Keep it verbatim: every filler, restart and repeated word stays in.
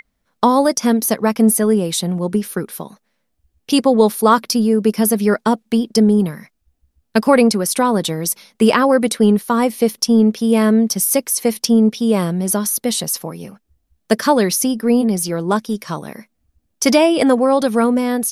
All attempts at reconciliation will be fruitful. People will flock to you because of your upbeat demeanor. According to astrologers, the hour between five fifteen p m to six fifteen p m is auspicious for you. The color sea green is your lucky color. Today, in the world of romance,